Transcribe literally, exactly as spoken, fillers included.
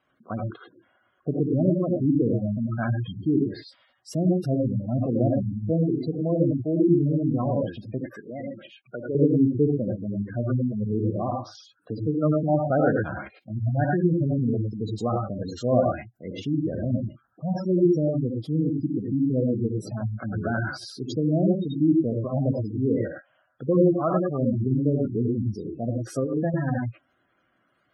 Right. But the Daniel people and craft computers, some told them nine eleven said it took more than forty million dollars to fix the damage, but they didn't fix it and recovering the data loss. This was no small cyber attack, and the hackers intended to disrupt and destroy. They achieved their aim. Possibly said that the team would keep the details of this attack under wraps, which they managed to do for almost a year. But there was an article in Bloomberg Business that exposed the hack